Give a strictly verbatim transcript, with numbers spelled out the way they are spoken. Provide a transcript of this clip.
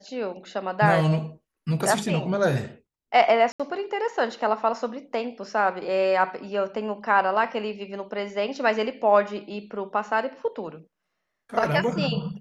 Assistiu? Que chama Não, Dark? nu- nunca assisti não. Como Assim, ela é? é, ela é super interessante, que ela fala sobre tempo, sabe? É, a- e eu tenho um cara lá que ele vive no presente, mas ele pode ir pro passado e pro futuro. Só que Caramba. assim,